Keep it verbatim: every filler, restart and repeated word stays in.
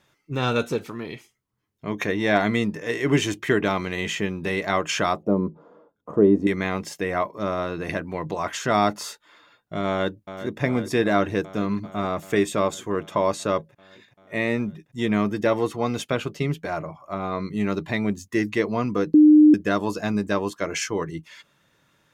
No, that's it for me. Okay, yeah. I mean, it was just pure domination. They outshot them crazy amounts. They out uh, they had more block shots. Uh, the Penguins did out-hit them. Uh, face-offs were a toss-up. And, you know, the Devils won the special teams battle. Um, you know, the Penguins did get one, but the Devils and the Devils got a shorty.